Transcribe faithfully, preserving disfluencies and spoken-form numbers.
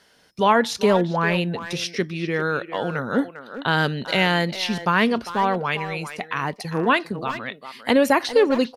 large-scale large wine, wine distributor, distributor owner, owner um, um, and she's buying up smaller wineries to add to her wine conglomerate. And it was actually a really